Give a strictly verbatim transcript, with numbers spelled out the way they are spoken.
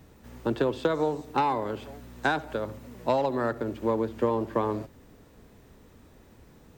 until several hours after all Americans were withdrawn from